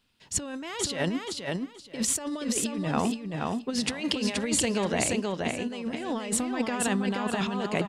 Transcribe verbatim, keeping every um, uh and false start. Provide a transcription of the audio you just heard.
So imagine, so imagine if someone if that someone you know, you know was drinking was every, drinking single, every day, single day, and then they realize, oh my God, I'm an alcoholic. I